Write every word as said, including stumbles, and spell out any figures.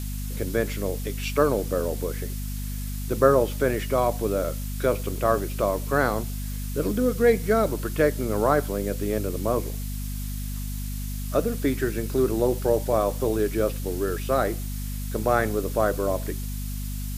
conventional external barrel bushing. The barrel's finished off with a custom target style crown that'll do a great job of protecting the rifling at the end of the muzzle. Other features include a low profile fully adjustable rear sight combined with a fiber optic